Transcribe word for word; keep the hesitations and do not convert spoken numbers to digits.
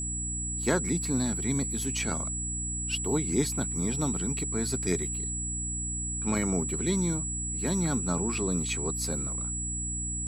Я длительное время изучала, что есть на книжном рынке по эзотерике. К моему удивлению, я не обнаружила ничего ценного.